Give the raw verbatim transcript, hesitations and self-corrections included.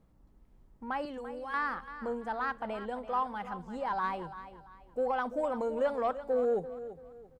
ไม่รู้ว่ามึงจะลากประเด็นเรื่องกล้องมาทำเหี้ยอะไรกูกำลังพูดกับมึงเรื่องรถกู